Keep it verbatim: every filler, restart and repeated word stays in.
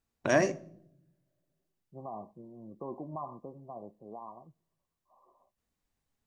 Đấy. Nhưng mà ừ, tôi cũng mong cái này được xảy ra lắm.